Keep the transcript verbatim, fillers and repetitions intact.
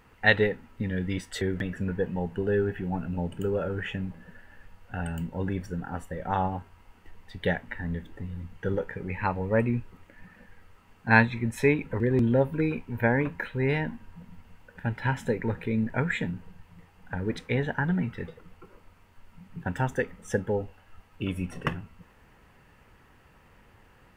edit, you know, these two, make them a bit more blue if you want a more bluer ocean, um, or leave them as they are to get kind of the, the look that we have already. And as you can see, a really lovely, very clear, fantastic looking ocean, uh, which is animated. Fantastic, simple, easy to do.